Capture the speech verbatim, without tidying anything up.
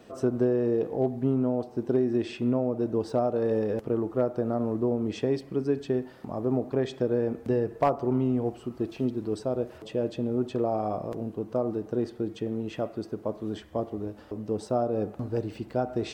De opt mii nouă sute treizeci și nouă de dosare prelucrate în anul două mii șaisprezece, avem o creștere de patru mii opt sute cinci de dosare, ceea ce ne duce la un total de treisprezece mii șapte sute patruzeci și patru de dosare verificate.